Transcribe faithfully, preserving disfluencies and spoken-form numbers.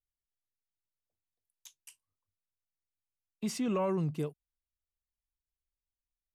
isi ụlọọrụ nke